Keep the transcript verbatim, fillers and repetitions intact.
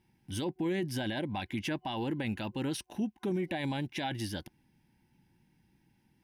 जो पळयत जाल्यार बाकीच्या पावर बँकां परस खूब कमी टायमान चार्ज जाता.